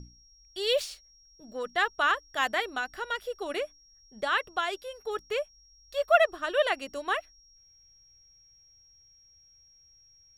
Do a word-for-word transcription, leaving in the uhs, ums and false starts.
ইস, গোটা পা কাদায় মাখামাখি করে ডার্ট বাইকিং করতে কী করে ভালো লাগে তোমার?